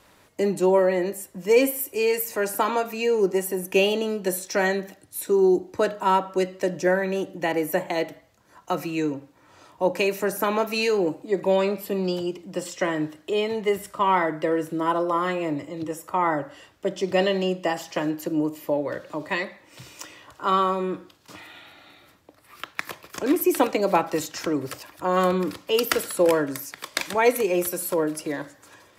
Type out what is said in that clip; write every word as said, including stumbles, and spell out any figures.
endurance. This is, for some of you, this is gaining the strength to put up with the journey that is ahead of you. Okay, for some of you, you're going to need the strength. In this card, there is not a lion in this card, but you're going to need that strength to move forward, okay? Um, let me see something about this truth. Um, Ace of Swords. Why is the Ace of Swords here?